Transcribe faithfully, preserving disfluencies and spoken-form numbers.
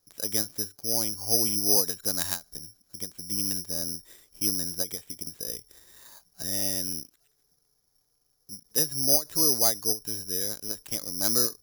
against this growing holy war that's going to happen against the demons and humans, I guess you can say. And there's more to it why Gold is there. I can't remember